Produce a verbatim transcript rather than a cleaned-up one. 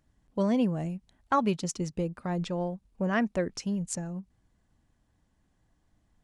Well, anyway, I'll be just as big, cried Joel, when I'm thirteen, so.